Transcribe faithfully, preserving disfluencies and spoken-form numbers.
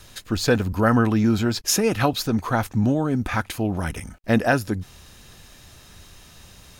percent of Grammarly users say it helps them craft more impactful writing. And as the